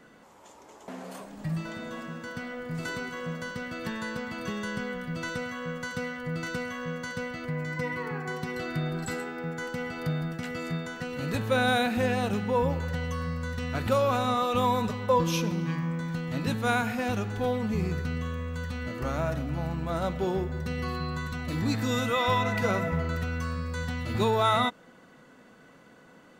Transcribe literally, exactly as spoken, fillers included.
And if I had a boat, I'd go out on the ocean. And if I had a pony, I'd ride him on my boat. And we could all together go out